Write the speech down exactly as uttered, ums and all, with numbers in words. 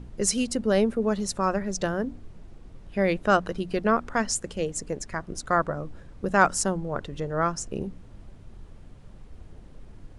Is he to blame for what his father has done? Harry felt that he could not press the case against Captain Scarborough without somewhat of generosity.